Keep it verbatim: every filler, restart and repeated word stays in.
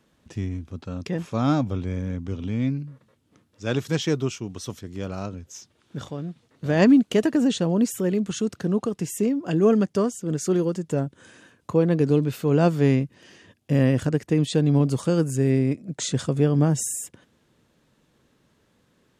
הייתי באותה כן. תקופה, אבל ברלין, זה היה לפני שידעו שהוא בסוף יגיע לארץ. נכון. והיה מין קטע כזה שהמון ישראלים פשוט קנו כרטיסים, עלו על מטוס ונסו לראות את הכהן הגדול בפעולה, ואחד הקטעים שאני מאוד זוכרת זה כשחביר מס